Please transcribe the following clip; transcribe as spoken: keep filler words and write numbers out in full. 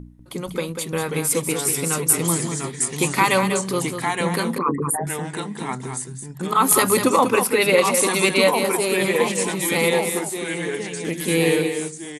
aqui no Paint pra ver se eu vejo esse final de semana. Porque, caramba, eu tô encantada. Nossa, é muito bom pra escrever. A gente deveria ser sincera. Porque